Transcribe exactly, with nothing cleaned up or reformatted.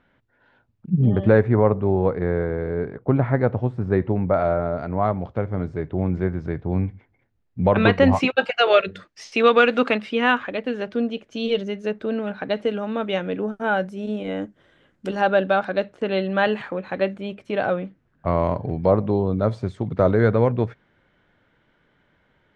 مم. بتلاقي فيه برضو آه، كل حاجة تخص الزيتون بقى، أنواع مختلفة من الزيتون، زيت الزيتون برضو عامة البهار. سيوة كده برضو، سيوة برضو كان فيها حاجات الزيتون دي كتير، زيت زيتون والحاجات اللي هم بيعملوها دي آه، بالهبل بقى، وحاجات للملح والحاجات دي كتير قوي. اه وبرضو نفس السوق بتاع ليبيا ده برضو